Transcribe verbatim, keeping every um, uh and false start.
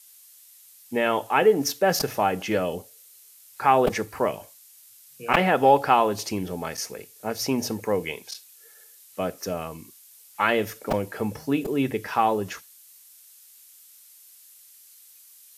Now, I didn't specify, Joe, college or pro. Yeah. I have all college teams on my slate. I've seen some pro games. But um, I have gone completely the college.